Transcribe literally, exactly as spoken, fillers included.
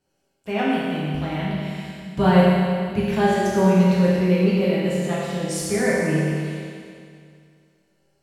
family thing planned, but because it's going into a three-day weekend and this is actually Spirit Week,